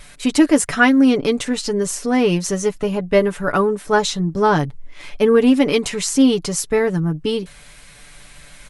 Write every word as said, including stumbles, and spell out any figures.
She took as kindly an interest in the slaves as if they had been of her own flesh and blood, and would even intercede to spare them a beating.